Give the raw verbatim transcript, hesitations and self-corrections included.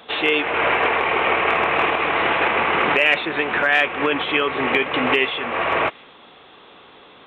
shape. Dash isn't cracked, windshield's in good condition.